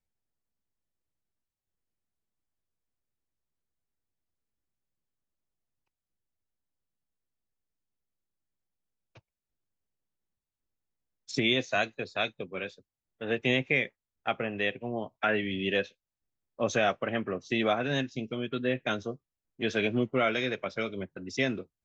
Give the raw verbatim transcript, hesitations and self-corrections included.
Sí, exacto, exacto, por eso. Entonces tienes que aprender como a dividir eso. O sea, por ejemplo, si vas a tener cinco minutos de descanso, yo sé que es muy probable que te pase lo que me estás diciendo.